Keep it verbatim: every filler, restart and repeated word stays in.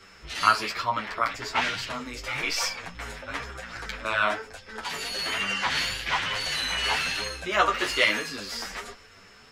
as is common practice, I understand, these days. Uh, yeah, look at this game. This is